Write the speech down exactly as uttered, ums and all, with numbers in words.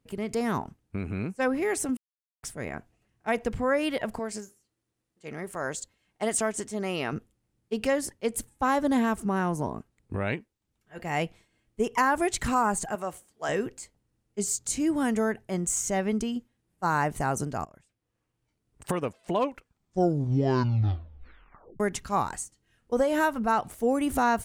taking it down. Mm-hmm. So here's some facts for you. All right, the parade, of course, is January first, and it starts at ten a.m. It goes, it's five and a half miles long. Right. Okay. The average cost of a float is two hundred seventy-five thousand dollars. For the float? For one. Average cost. Well, they have about forty-five